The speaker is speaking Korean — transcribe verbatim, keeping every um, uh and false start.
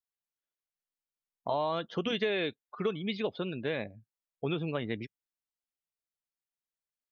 아 저도 이제 그런 이미지가 없었는데 어느 순간 이제 미